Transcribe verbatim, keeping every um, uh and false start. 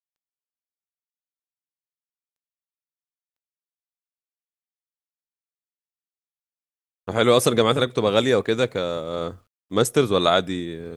حلو. اصلا الجامعات هناك بتبقى غاليه وكده كماسترز ولا عادي؟